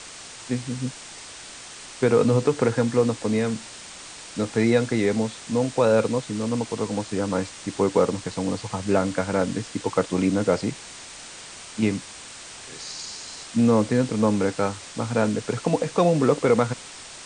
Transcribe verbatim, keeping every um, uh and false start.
Sí, sí, sí. Pero nosotros, por ejemplo, nos ponían, nos pedían que llevemos no un cuaderno, sino no me acuerdo cómo se llama este tipo de cuadernos, que son unas hojas blancas grandes, tipo cartulina casi. Y en- es- no, tiene otro nombre acá, más grande, pero es como, es como un blog, pero más grande.